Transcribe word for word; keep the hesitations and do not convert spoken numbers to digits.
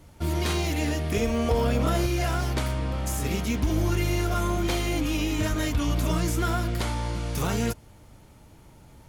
В мире ты мой маяк, среди бури волнений я найду твой знак, твое